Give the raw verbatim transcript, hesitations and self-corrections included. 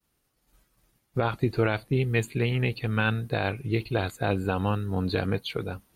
وقتی تو رفتی مثل اینه که من در یک لحظه از زمان منجمد شدم